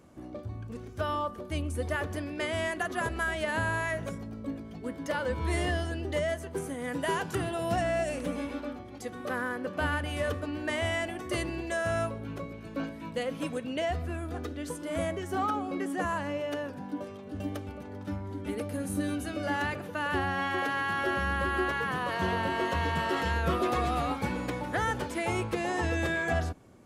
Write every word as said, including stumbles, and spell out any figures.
With all the things that I demand, I dry my eyes. With dollar bills and desert sand, I turn away to find the body of a man who didn't know that he would never understand his own desire, and it consumes him like a fire.